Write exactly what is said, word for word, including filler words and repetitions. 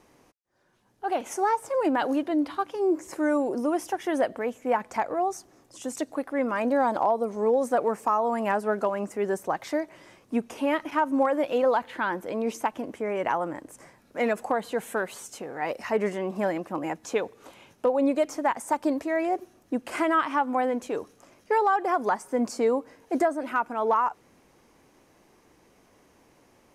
Okay, so last time we met, we'd been talking through Lewis structures that break the octet rules. It's just a quick reminder on all the rules that we're following as we're going through this lecture. You can't have more than eight electrons in your second period elements. And of course, your first two, right? Hydrogen and helium can only have two. But when you get to that second period, you cannot have more than two. You're allowed to have less than two. It doesn't happen a lot.